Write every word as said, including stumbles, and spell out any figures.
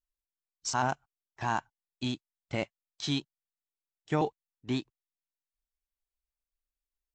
さかいてききょり